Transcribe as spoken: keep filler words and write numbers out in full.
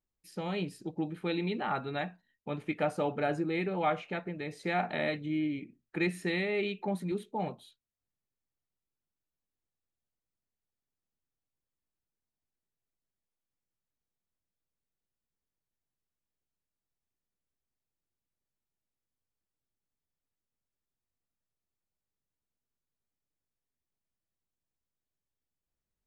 eleições, o clube foi eliminado, né? Quando fica só o brasileiro, eu acho que a tendência é de crescer e conseguir os pontos.